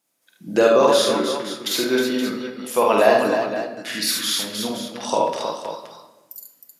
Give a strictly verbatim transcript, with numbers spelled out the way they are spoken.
D'abord sous le pseudonyme Forlane, puis sous son nom propre.